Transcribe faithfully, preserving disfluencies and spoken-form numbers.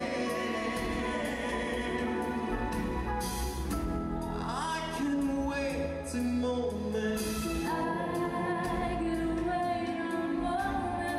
moment. I can wait a moment.